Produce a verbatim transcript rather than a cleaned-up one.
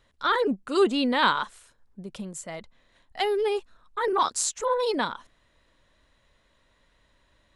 I'm good enough, the king said. Only I'm not strong enough.